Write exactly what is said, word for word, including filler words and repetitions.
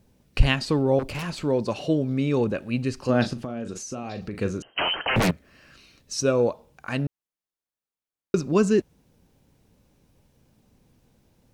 Casserole. Casserole is a whole meal that we just classify as a side because it's... So, I... Was, was it...